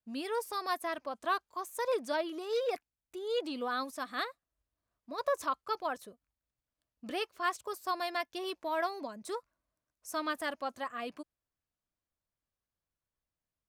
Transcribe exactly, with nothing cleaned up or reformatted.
मेरो समाचारपत्र कसरी जहिल्यै यति ढिलो आउँछ हँ? म त छक्क पर्छु। ब्रेकफास्टको समयमा केही पढौँ भन्छु, समाचारपत्र आइपुग्दैन।